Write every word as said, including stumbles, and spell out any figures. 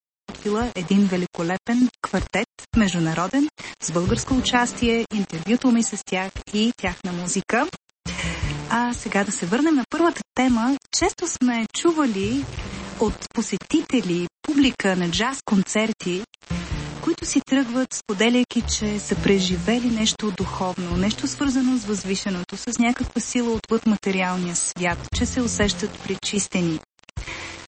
един великолепен квартет, международен, с българско участие, интервюто ми с тях и тяхна музика. А сега да се върнем на първата тема. Често сме чували от посетители, публика на джаз концерти, които си тръгват, споделяйки, че са преживели нещо духовно, нещо свързано с възвишеното, с някаква сила отвъд материалния свят, че се усещат пречистени.